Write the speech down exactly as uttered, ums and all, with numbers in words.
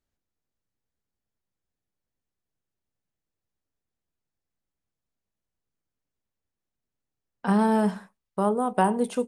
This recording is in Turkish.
Ee, Valla ben de çok